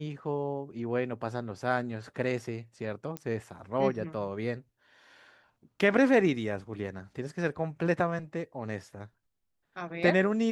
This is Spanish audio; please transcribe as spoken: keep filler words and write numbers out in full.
hijo y bueno, pasan los años, crece, ¿cierto? Se desarrolla, Ujú. todo bien. ¿Qué preferirías, Juliana? Tienes que ser completamente honesta. A ver. ¿Tener un